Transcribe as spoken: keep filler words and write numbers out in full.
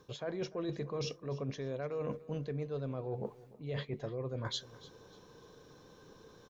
adversarios políticos lo consideraron un temido demagogo y agitador de masas.